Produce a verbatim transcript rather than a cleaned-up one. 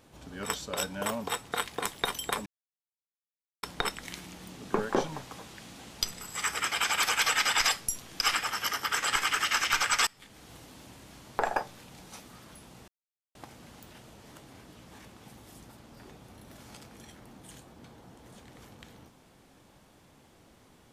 to the other side now. The direction.